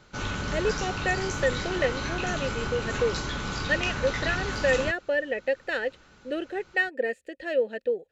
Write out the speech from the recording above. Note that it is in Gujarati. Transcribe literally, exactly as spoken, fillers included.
હેલિકોપ્ટરે સંતુલન ગુમાવી દીધું હતું અને ઉતરાણ સળિયા પર લટકતા જ દુર્ઘટનાગ્રસ્ત થયું હતું.